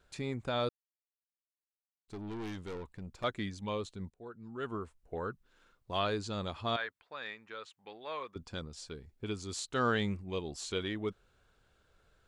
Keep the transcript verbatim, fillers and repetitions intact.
fifteen thousand to Louisville, Kentucky's most important river port, lies on a high plain just below the Tennessee. It is a stirring little city with